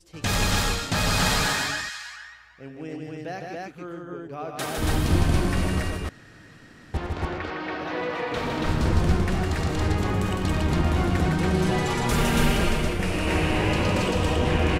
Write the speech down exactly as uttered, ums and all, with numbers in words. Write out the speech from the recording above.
take it. And when, when Habakkuk heard what God did,